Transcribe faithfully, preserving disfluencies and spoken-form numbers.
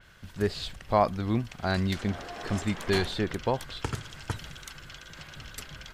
this part of the room and you can complete the circuit box.